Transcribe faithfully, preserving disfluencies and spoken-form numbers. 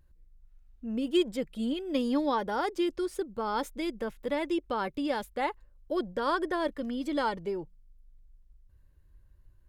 मिगी जकीन नेईं होआ दा जे तुस बास दे दफतरै दी पार्टी आस्तै ओह् दागदार कमीज ला 'रदे ओ।